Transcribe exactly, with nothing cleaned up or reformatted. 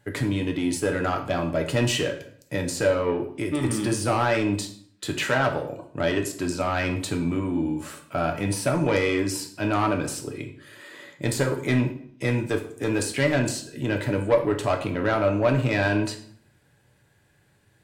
communities that are not bound by kinship. And so it, mm-hmm. it's designed to travel, right? It's designed to move uh, in some ways anonymously. And so in in the in the strands, you know, kind of what we're talking around, on one hand,